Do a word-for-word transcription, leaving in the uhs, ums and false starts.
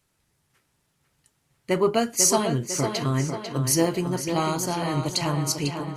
They were both silent for a time, observing the plaza and the townspeople.